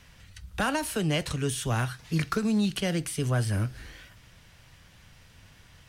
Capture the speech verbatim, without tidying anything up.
Par la fenêtre, le soir, il communiquait avec ses voisins,